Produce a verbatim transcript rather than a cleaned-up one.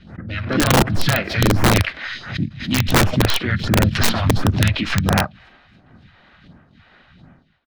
remember it all and say, hey, like, you lift my spirits and make the songs, so thank you for that.